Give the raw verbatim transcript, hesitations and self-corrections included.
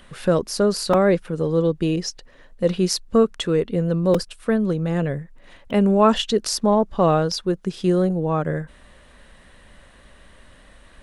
felt so sorry for the little beast that he spoke to it in the most friendly manner, and washed its small paws with the healing water.